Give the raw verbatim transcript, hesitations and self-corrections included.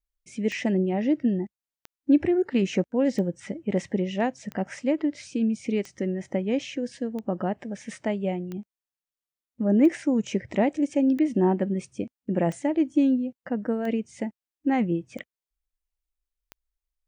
совершенно неожиданно, не привыкли еще пользоваться и распоряжаться как следует всеми средствами настоящего своего богатого состояния. В иных случаях тратились они без надобности и бросали деньги, как говорится, на ветер.